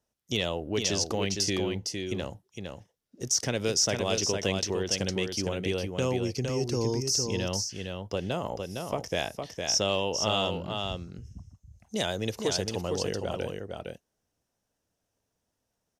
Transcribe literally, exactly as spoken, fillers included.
you know, which you know, is going which to, is going to, you know, you know, it's kind of a psychological, kind of a psychological thing to where it's going to make you want to be like, no, we can be adults, you know, you know, but no, but no, fuck that, fuck that. So, so um, um, yeah, I mean, of course, yeah, I, I mean, told my lawyer about it. About it.